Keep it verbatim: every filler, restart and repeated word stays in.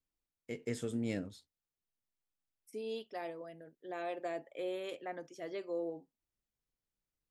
e- esos miedos. Sí, claro, bueno, la verdad, eh, la noticia llegó